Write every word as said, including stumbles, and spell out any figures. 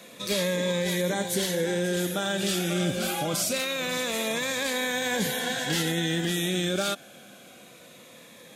غيرت منی حسین میمیرم